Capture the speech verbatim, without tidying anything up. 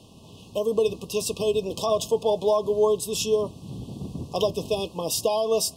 everybody that participated in the College Football Blog Awards this year. I'd like to thank my stylist,